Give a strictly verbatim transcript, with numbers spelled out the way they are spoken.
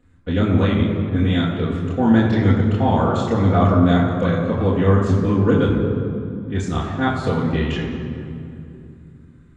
A young lady, in the act of tormenting a guitar strung about her neck by a couple of yards of blue ribbon, is not half so engaging.